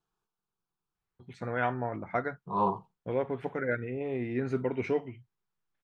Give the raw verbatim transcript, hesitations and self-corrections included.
في ثانويه عامه ولا حاجه. اه. والله كنت بفكر يعني ايه ينزل برضو شغل،